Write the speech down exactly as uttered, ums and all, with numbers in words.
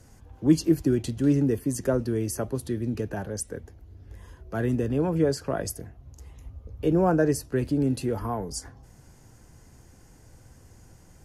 which if they were to do it in the physical, they were supposed to even get arrested. But in the name of Jesus Christ, anyone that is breaking into your house,